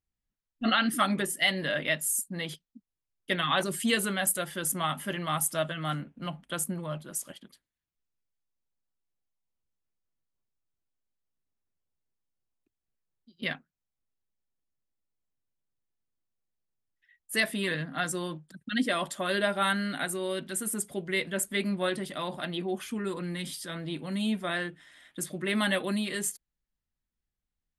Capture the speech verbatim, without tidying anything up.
Von Anfang bis Ende jetzt nicht. Genau, also vier Semester fürs Ma für den Master, wenn man noch das nur das rechnet. Ja, sehr viel. Also das fand ich ja auch toll daran. Also das ist das Problem. Deswegen wollte ich auch an die Hochschule und nicht an die Uni, weil das Problem an der Uni ist,